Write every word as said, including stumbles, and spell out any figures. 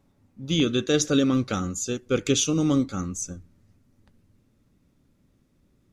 Dio detesta le mancanze perché sono mancanze.